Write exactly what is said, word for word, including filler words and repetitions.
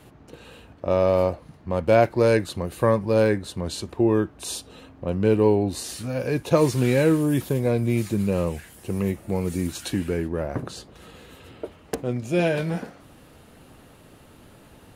Uh, my back legs, my front legs, my supports, my middles. It tells me everything I need to know to make one of these two bay racks. And then